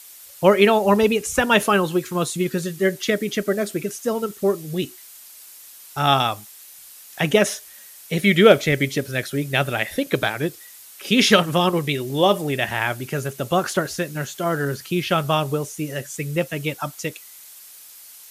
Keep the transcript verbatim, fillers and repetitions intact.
Or, you know, or maybe it's semifinals week for most of you because their championship or next week. It's still an important week. Um, I guess if you do have championships next week, now that I think about it, Keyshawn Vaughn would be lovely to have, because if the Bucs start sitting their starters, Keyshawn Vaughn will see a significant uptick